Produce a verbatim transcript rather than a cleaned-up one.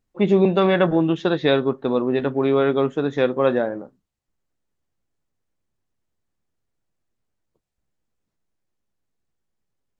কিছু কিন্তু আমি একটা বন্ধুর সাথে শেয়ার করতে পারবো, যেটা পরিবারের কারোর সাথে শেয়ার করা যায় না।